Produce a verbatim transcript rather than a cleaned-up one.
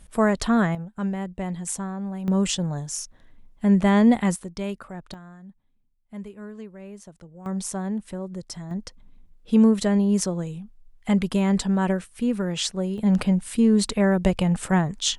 For a time, Ahmed Ben Hassan lay motionless, and then, as the day crept on, and the early rays of the warm sun filled the tent, he moved uneasily and began to mutter feverishly in confused Arabic and French.